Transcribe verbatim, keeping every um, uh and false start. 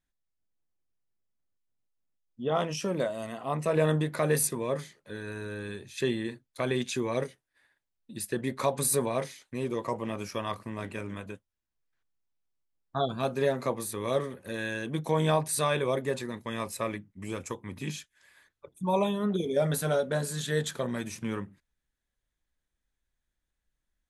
Yani şöyle yani Antalya'nın bir kalesi var. Ee, şeyi kale içi var. İşte bir kapısı var. Neydi o kapının adı şu an aklımda gelmedi. Ha, Hadrian kapısı var. Ee, bir Konyaaltı sahili var. Gerçekten Konyaaltı sahili güzel, çok müthiş. Bizim Alanya'nın da öyle ya. Mesela ben sizi şeye çıkarmayı düşünüyorum.